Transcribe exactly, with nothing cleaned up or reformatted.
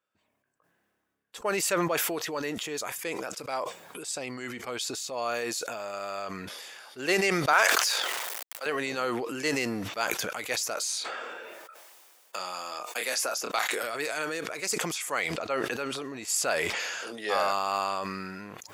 twenty-seven by forty-one inches. I think that's about the same movie poster size. Um, linen backed. I don't really know what linen backed. I guess that's. Uh, I guess that's the back. I mean, I mean, I guess it comes framed. I don't. It doesn't really say. Yeah. Um,